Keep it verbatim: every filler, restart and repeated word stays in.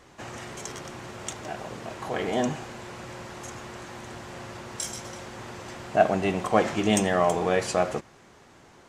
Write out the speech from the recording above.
That one's not quite in. That one didn't quite get in there all the way, so I have to